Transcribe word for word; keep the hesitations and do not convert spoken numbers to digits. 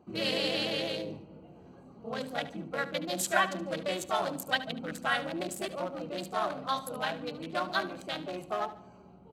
Big boys like to burp and they scratch and play baseball and sweat and perspire when they sit or play baseball. And also, I really don't understand baseball.